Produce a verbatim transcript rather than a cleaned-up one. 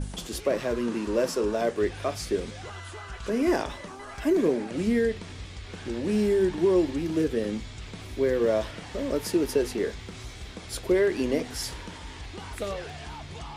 despite having the less elaborate costume. But yeah, kind of a weird, weird world we live in where, uh, well, let's see what it says here. Square Enix. So,